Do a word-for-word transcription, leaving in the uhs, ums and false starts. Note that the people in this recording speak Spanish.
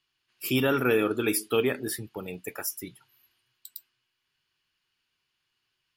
Gira alrededor de la historia de su imponente castillo.